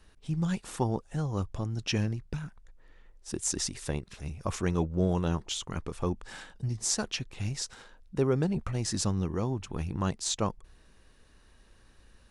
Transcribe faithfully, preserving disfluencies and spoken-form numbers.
He might fall ill upon the journey back, said Sissy faintly, offering a worn-out scrap of hope, and in such a case there are many places on the road where he might stop.